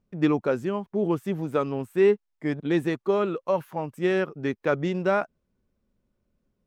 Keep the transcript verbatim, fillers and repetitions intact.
de l'occasion pour aussi vous annoncer que les écoles hors frontières de Cabinda